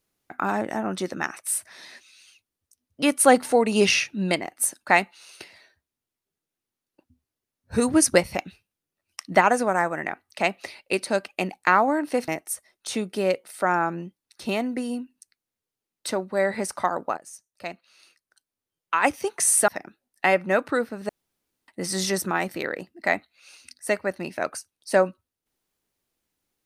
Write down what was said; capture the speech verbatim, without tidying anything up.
I, I don't do the maths. It's like forty-ish minutes, okay? Who was with him? That is what I want to know, okay? It took an hour and fifty minutes to get from Canby to where his car was, okay? I think so. I have no proof of that. This is just my theory, okay? Stick with me, folks. So